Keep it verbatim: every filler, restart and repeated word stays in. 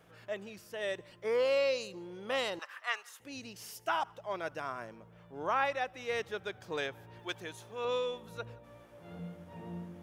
And he said, amen. And Speedy stopped on a dime right at the edge of the cliff with his hooves